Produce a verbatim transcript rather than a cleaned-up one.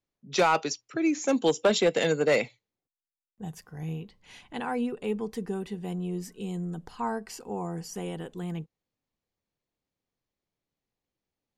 job is pretty simple, especially at the end of the day. That's great. And are you able to go to venues in the parks or, say, at Atlantic?